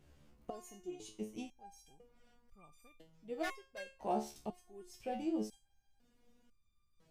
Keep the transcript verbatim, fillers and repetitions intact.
Percentage is equals to profit divided by cost of goods produced.